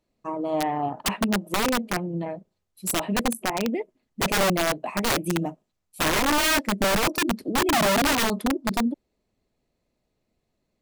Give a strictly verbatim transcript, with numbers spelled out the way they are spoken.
على احمد زاهر، كان في صاحبة السعادة. ده كان حاجة قديمة. فهو كانت مراته بتقول ان هي على طول بتطبخ